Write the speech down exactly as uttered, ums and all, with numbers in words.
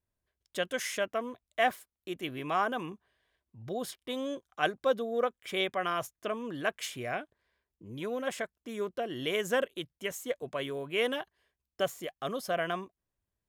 चतुश्शतम् एफ् इति विमानं बूस्टिङ्ग् अल्पदूरक्षेपणास्त्रं लक्ष्य, न्यूनशक्तियुतलेसर् इत्यस्य उपयोगेन तस्य अनुसरणम्